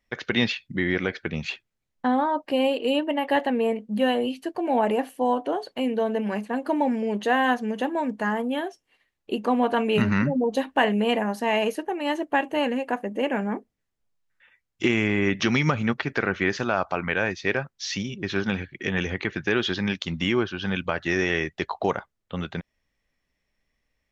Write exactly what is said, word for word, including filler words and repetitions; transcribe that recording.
La experiencia, vivir la experiencia. Ah, ok. Y ven acá también. Yo he visto como varias fotos en donde muestran como muchas, muchas montañas y como también Ujú. como muchas palmeras. O sea, eso también hace parte del eje cafetero, ¿no? Eh, yo me imagino que te refieres a la palmera de cera. Sí, eso es en el, eje- en el eje cafetero, eso es en el Quindío, eso es en el Valle de, de Cocora, donde tenemos.